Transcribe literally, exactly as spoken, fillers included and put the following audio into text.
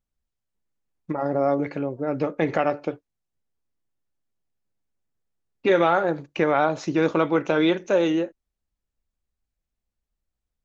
Más agradables que los gatos en carácter. ¿Qué va? ¿Qué va? Si yo dejo la puerta abierta, ella...